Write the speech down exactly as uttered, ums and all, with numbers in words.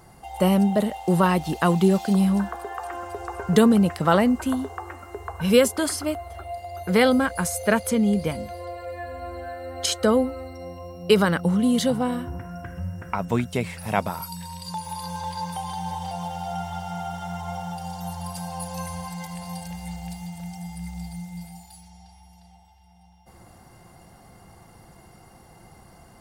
Témbr uvádí audioknihu Dominik Valentý, Hvězdosvět, Vilma a ztracený den. Čtou Ivana Uhlířová a Vojtěch Hrabák.